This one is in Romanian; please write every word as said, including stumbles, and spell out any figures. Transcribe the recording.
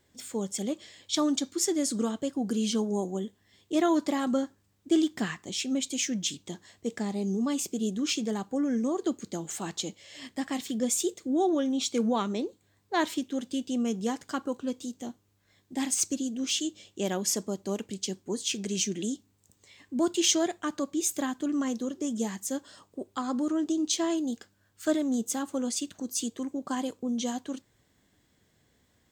forțele și au început să dezgroape cu grijă ouul. Era o treabă delicată și meșteșugită, pe care numai spiridușii de la Polul Nord o puteau face. Dacă ar fi găsit ouul niște oameni, l-ar fi turtit imediat ca pe o clătită. Dar spiridușii erau săpători pricepuți și grijulii. Botișor a topit stratul mai dur de gheață cu aburul din ceainic. Fărămița a folosit cuțitul cu care ungea tur-